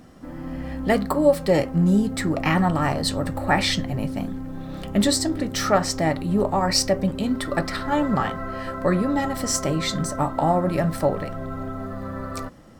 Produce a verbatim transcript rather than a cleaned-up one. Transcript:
Let go of the need to analyze or to question anything, and just simply trust that you are stepping into a timeline where your manifestations are already unfolding.